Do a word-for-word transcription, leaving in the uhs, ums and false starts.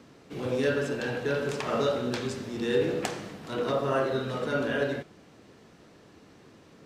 ونيابة عن كافة أعضاء المجلس الإداري أن أظهر إلى المقام العالي